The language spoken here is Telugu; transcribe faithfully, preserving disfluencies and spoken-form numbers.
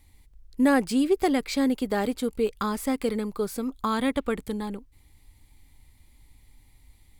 నా జీవిత లక్ష్యానికి దారి చూపే ఆశాకిరణం కోసం ఆరాటపడుతున్నాను.